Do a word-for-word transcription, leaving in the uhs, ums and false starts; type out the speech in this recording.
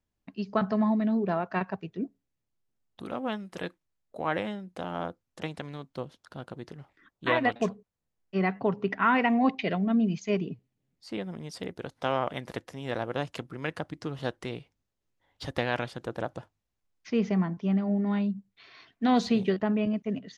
¿Y cuánto más o menos duraba cada capítulo? Duraba entre cuarenta treinta minutos cada capítulo. Y Ah, eran era, ocho. cor- era cortica. Ah, eran ocho, era una miniserie. Sí, una miniserie, pero estaba entretenida. La verdad es que el primer capítulo ya te, ya te agarra, ya te atrapa. Sí, se mantiene uno ahí. No, sí, Sí. yo también he tenido.